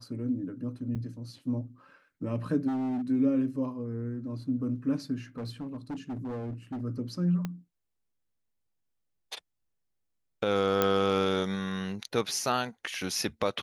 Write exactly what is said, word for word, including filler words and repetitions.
Barcelone, il a bien tenu défensivement. Mais après, de, de là, aller voir euh, dans une bonne place, je suis pas sûr. Genre, toi, tu les vois, tu les vois top cinq genre? Euh, top cinq, je sais pas